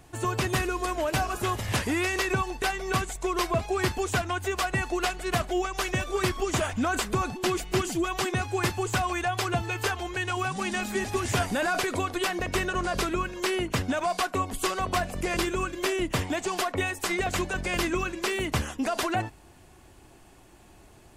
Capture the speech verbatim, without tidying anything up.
Sote lelo mwe mwana baso. Ini long time notch kulu ba kuipusha. Notchi bane kulanzira kuwe mwine kuipusha. Notch dog push push we mwine kuipusha. Wida mulanga vya mumine we mwine fitusha. Na lapiko tuyanda kenero na tolun mi. Na bapa top sono bat keni lul mi. Lechungwa testi ya shuka keni lul mi. Ngapula